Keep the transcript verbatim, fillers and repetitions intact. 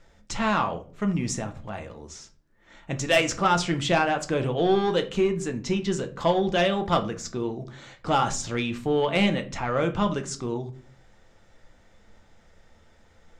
Tao from New South Wales. And today's classroom shout-outs go to all the kids and teachers at Coaldale Public School, Class three four N at Tarot Public School,